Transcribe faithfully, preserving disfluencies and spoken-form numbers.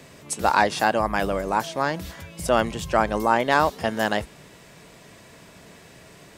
to the eyeshadow on my lower lash line. So I'm just drawing a line out, and then I